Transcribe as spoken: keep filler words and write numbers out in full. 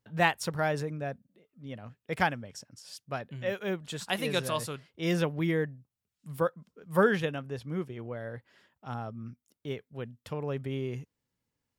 that surprising that, you know, it kind of makes sense. But mm-hmm. it, it just I think it's a, also is a weird ver- version of this movie where um, it would totally be